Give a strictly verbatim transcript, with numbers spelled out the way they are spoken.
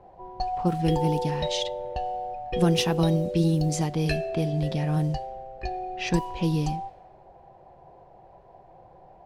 پر ولوله گشت. وان شبان بیم زده دلنگران شد پی